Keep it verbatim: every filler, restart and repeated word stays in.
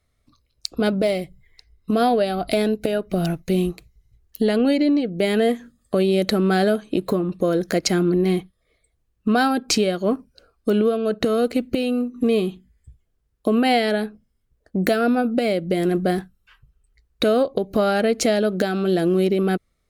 maber ma oweko en pe opoto piny. Lang'widini bene oyito malo i kom pol ka camone. Ma otyeko, olwongo toho ki piny ni, “Omera, gama maber bene ba.” Toho opore calo gamo lang'widi maber.